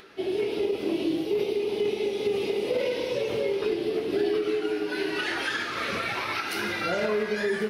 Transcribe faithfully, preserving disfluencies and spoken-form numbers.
Very, very good.